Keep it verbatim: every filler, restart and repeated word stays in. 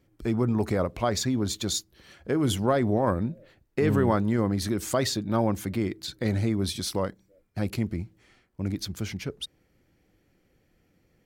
he wouldn't look out of place. He was just, it was Ray Warren. Everyone mm. knew him. He's a face that no one forgets. And he was just like, hey, Kempy, want to get some fish and chips?